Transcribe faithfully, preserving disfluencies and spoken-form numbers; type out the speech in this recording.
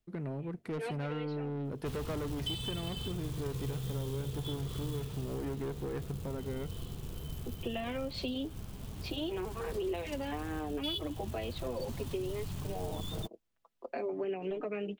Creo que no, porque al final te toca lo que hiciste nomás, pues si te tiraste la wea en tu juventud, es como obvio que después esto es para cagar. Claro, sí. Sí, no, a mí la verdad no me preocupa eso, o que te digan así como, bueno, nunca me han dicho